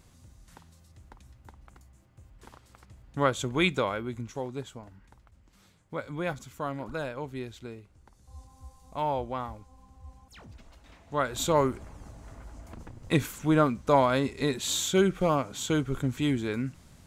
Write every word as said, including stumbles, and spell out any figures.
Right, so we die, we control this one. We, we have to throw him up there, obviously. Oh, wow. Right, so if we don't die, it's super, super confusing.